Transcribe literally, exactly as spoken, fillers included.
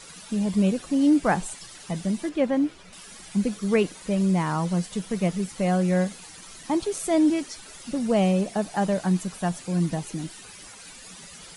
He had made a clean breast, had been forgiven, and the great thing now was to forget his failure and to send it the way of other unsuccessful investments.